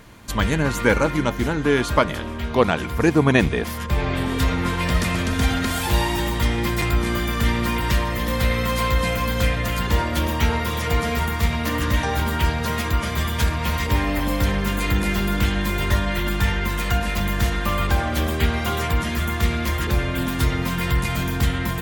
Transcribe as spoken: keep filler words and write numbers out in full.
Mañanas de Radio Nacional de España, con Alfredo Menéndez.